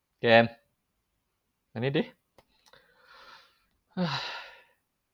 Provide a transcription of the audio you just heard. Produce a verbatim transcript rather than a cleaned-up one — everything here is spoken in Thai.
เกมอันนี้ดิ